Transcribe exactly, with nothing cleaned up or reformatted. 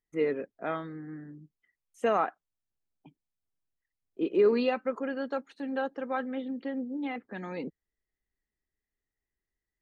dizer, hum, sei lá, eu ia à procura de outra oportunidade de trabalho mesmo tendo dinheiro, porque eu não ia.